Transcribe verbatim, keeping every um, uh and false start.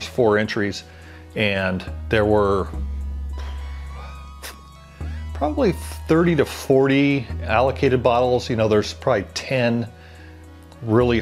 four entries, and there were probably thirty to forty allocated bottles. You know, there's probably ten really